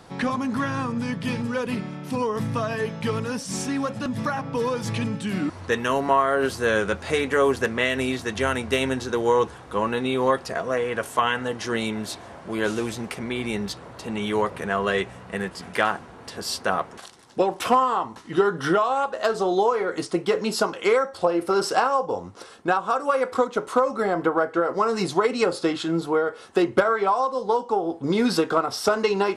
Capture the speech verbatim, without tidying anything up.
Common ground, they're getting ready for a fight. Gonna see what them frat boys can do. The Nomars, the, the Pedros, the Mannys, the Johnny Damons of the world going to New York to L A to find their dreams. We are losing comedians to New York and L A, and it's got to stop. Well, Tom, your job as a lawyer is to get me some airplay for this album. Now, how do I approach a program director at one of these radio stations where they bury all the local music on a Sunday night